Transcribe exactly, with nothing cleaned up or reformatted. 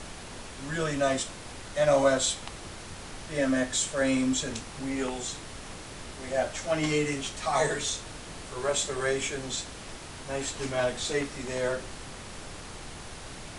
really nice N O S B M X frames and wheels. We have twenty-eight inch tires for restorations. Nice pneumatic safety there.